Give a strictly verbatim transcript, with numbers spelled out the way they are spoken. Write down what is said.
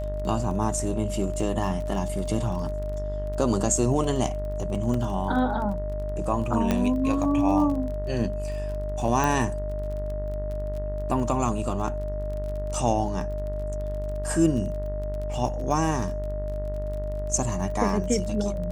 เราสามารถซื้อเป็นฟิวเจอร์ได้ตลาดฟิวเจอร์ทองอ่ะก็เหมือนกับซื้อหุ้นนั่นแหละแต่เป็นหุ้นทองเออหรือกองทุนหรือเกี่ยวกับทองอืมเพราะว่าต้องต้องเล่าอย่างนี้ก่อนว่าทองอ่ะขึ้นเพราะว่าสถานการณ์เศรษฐกิจ